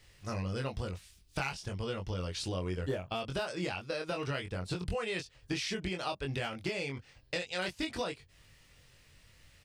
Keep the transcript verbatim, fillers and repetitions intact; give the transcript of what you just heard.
I don't know. They don't play at a fast tempo. They don't play like slow either. Yeah. Uh, but that, yeah, th- that'll drag it down. So the point is, this should be an up and down game. And, and I think, like,